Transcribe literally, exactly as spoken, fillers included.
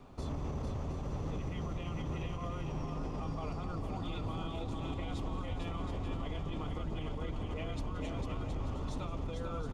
hammer down here pretty hard. I'm about one hundred forty-eight miles from Casper right now. I got to do my, I got to do my brake and gas. Stop there.